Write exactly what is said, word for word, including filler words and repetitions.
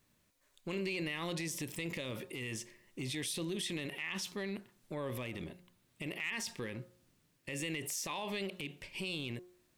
One of the analogies to think of is, is your solution an aspirin or a vitamin? An aspirin, as in it's solving a pain